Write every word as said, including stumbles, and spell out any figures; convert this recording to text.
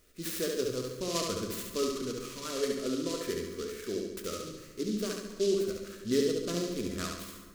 He said that her father had spoken of hiring a lodging for a short term in that quarter near the banking house,